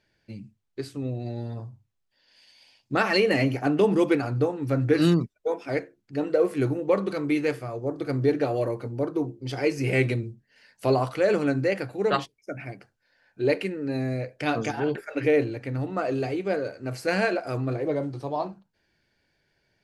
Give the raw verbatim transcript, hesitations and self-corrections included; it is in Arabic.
اسمه ما علينا. يعني عندهم روبن، عندهم فان بيرسي، امم عندهم حاجات جامده قوي في الهجوم، وبرده كان بيدافع وبرده كان بيرجع ورا وكان برده مش عايز يهاجم. فالعقليه الهولنديه ككوره مش صح. احسن حاجه. لكن آه، ك- كعقل مظبوط. فنغال، لكن هم اللعيبه نفسها لا، هم لعيبه جامده طبعا.